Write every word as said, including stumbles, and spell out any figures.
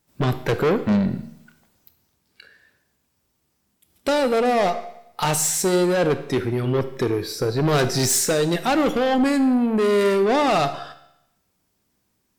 全く、うん、ただただ圧政であるっていうふうに思ってる人たち、まあ実際にある方面では